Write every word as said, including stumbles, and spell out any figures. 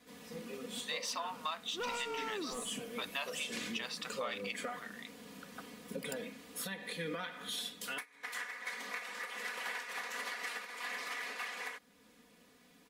They saw much to interest, but nothing to justify inquiry. Okay, thank you, Max. Uh